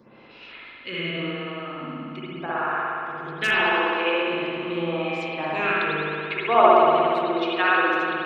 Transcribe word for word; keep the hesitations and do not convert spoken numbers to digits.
ehm, debba ricordare che come sindacato più volte abbiamo sollecitato